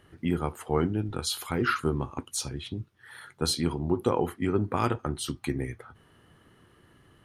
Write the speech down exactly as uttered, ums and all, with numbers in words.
ihrer Freundin das Freischwimmer-Abzeichen, das ihre Mutter auf ihren Badeanzug genäht hat.